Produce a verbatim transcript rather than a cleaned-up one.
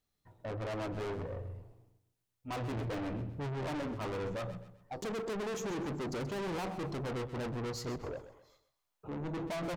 তারপর আমাদের মাল্টিভিটামিন অনেক ভালো রেজাল্ট। আচ্ছা, করতে গেলে শুরু করতে চাই, কেমন লাভ করতে পারে প্রোডাক্টগুলো সেল করে? যদি পঞ্চাশ